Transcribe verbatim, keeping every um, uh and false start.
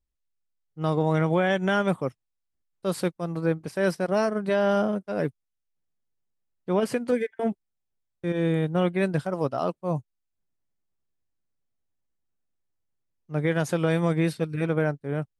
No, como que no puede haber nada mejor. Entonces, cuando te empecé a cerrar, ya cagáis. Igual siento que no, que no lo quieren dejar botado el juego. No quieren hacer lo mismo que hizo el developer anterior.